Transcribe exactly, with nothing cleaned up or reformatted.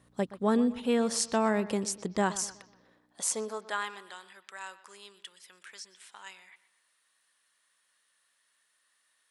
like one pale star against the dusk. A single diamond on her brow gleamed with imprisoned fire.